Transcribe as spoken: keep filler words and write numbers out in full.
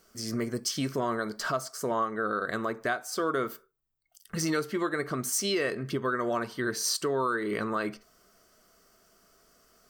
he's making the teeth longer and the tusks longer. And like that sort of, because he knows people are going to come see it and people are going to want to hear his story. And like,